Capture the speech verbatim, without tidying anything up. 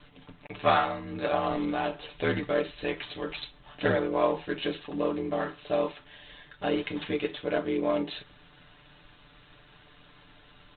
found um, that thirty by six works fairly well for just the loading bar itself. Uh, you can tweak it to whatever you want.